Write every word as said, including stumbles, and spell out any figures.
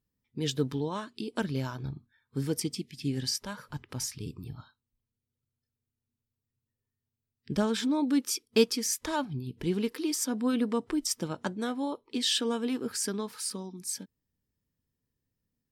между Блуа и Орлеаном в двадцати пяти верстах от последнего. Должно быть, эти ставни привлекли с собой любопытство одного из шаловливых сынов солнца.